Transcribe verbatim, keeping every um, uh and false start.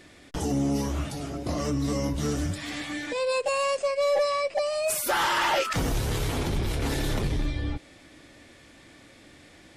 I love it. Psych!